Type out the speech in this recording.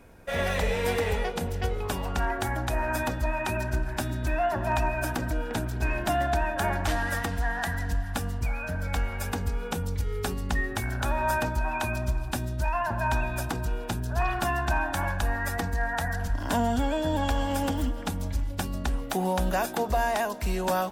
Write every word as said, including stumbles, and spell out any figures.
Kuhonga kubaya ukiwa